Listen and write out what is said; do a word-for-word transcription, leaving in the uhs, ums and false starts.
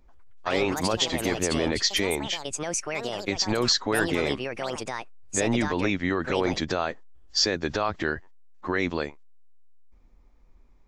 I ain't much to give him in exchange. It's no square game. It's no square game. Then you believe you're going to die. Then you believe you're going to die, said the doctor, gravely.